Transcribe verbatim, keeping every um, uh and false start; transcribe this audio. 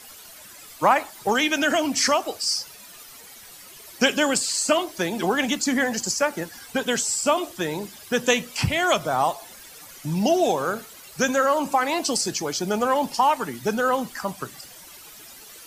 right? Or even their own troubles. There, there was something that we're going to get to here in just a second, that there's something that they care about more than their own financial situation, than their own poverty, than their own comfort.